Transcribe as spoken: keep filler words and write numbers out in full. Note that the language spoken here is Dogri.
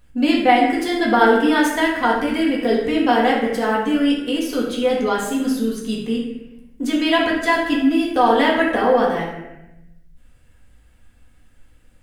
में बैंक च नाबालगें आस्तै खाते दे विकल्पें बारै बिचारदे होई एह् सोचियै दुआसी मसूस कीती जे मेरा बच्चा किन्ने तौले बड्डा होआ दा ऐ।